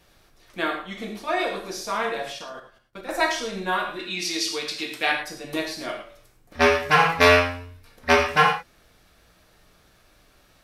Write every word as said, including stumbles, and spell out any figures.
Now, you can play it with the side F sharp, but that's actually not the easiest way to get back to the next note.